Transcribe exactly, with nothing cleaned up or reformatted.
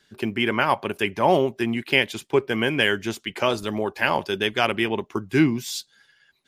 can beat them out. But if they don't, then you can't just put them in there just because they're more talented. They've got to be able to produce